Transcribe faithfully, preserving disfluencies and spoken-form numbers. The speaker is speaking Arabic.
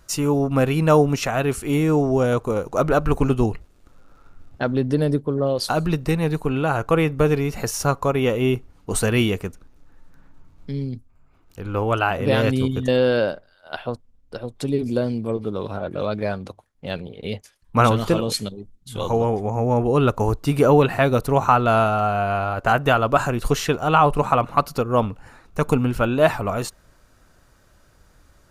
ومارينا ومش عارف ايه، وقبل قبل كل دول، قبل الدنيا دي كلها اصلا. قبل الدنيا دي كلها قرية بدر دي تحسها قرية ايه اسرية كده، امم اللي هو العائلات يعني وكده. آه، احط احط لي بلان برضو لو ه... لو اجي عندكم يعني ايه، ما انا عشان انا قلت لك، خلاص نويت ان شاء الله. هو وهو بقول لك اهو، تيجي اول حاجة تروح على تعدي على بحري، تخش القلعة وتروح على محطة الرمل، تاكل من الفلاح. ولو عايز